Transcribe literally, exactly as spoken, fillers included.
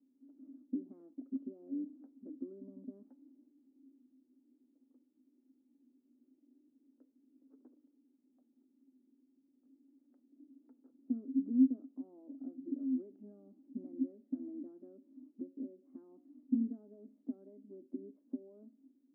We have Jay, the blue ninja. So these are all of the original ninjas from Ninjago. This is how Ninjago started, with these four